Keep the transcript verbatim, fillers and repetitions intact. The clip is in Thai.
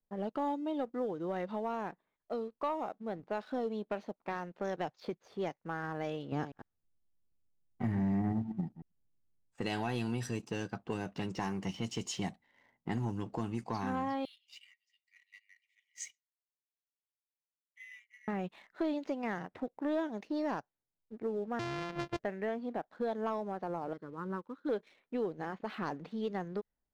แล้วก็ไม่ลบหลู่ด้วย เพราะว่า เออ ก็เหมือนจะเคยมีประสบการณ์เจอแบบเฉียด ๆ มา อะไรอย่างเงี้ย อา แสดงว่ายังไม่เคยเจอกับตัวแบบจัง ๆ แต่แค่เฉียด ๆ งั้นผมรบกวนพี่กใวชาง ่ ใช่ คือจริง ๆ อะ ทุกเรื่องที่แบบรู้ มา เป็นเรื่องที่แบบเพื่อนเล่ามาตลอดเลย แต่ว่าเราก็คืออยู่ ณ สถานที่นั้น ด้วย